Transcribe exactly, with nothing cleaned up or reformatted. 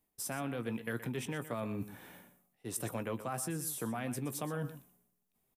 sound of an air conditioner from his Taekwondo classes reminds him of summer.